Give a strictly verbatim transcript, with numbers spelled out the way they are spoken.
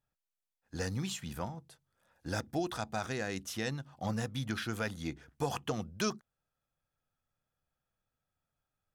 La nuit suivante, l'apôtre apparaît à Étienne en habit de chevalier, portant deux